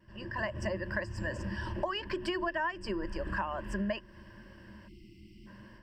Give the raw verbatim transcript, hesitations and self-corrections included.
you collect over Christmas. Or you could do what I do with your cards and make